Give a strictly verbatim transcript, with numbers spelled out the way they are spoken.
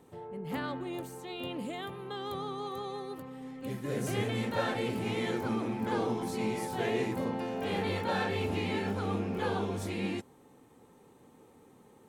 and how we've seen him move. If there's anybody here who knows he's faithful, anybody here who knows he's